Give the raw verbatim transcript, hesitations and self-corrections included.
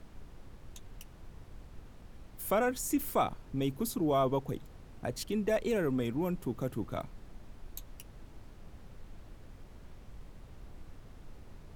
Farar siffa mai kusurwa bakwai a cikin da'irar mai ruwan toka-toka.